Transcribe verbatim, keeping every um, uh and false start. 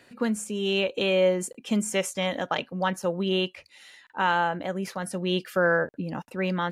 Frequency is consistent at like once a week, um, at least once a week for, you know, three months